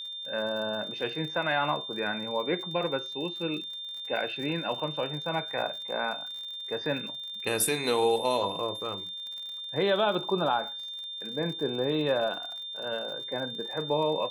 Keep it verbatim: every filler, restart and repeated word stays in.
آه مش عشرين سنة يعني، أقصد يعني هو بيكبر بس وصل كعشرين أو خمسة وعشرين سنة ك ك كسنه كسن و... اه اه فاهم. هي بقى بتكون العكس، البنت اللي هي آه كانت بتحبه هو